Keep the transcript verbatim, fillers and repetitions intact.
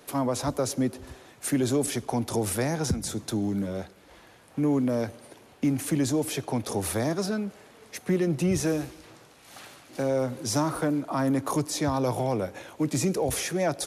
Was hat das mit philosophischen Kontroversen zu tun? Nun, in philosophischen Kontroversen spielen diese äh, Sachen eine kruziale Rolle. Und die sind oft schwer